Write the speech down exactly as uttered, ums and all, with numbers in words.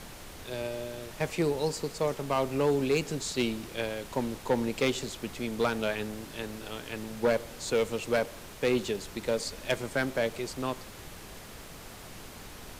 Uh, have you also thought about low latency uh, com communications between Blender and and uh, and web servers, web pages? Because FFmpeg is not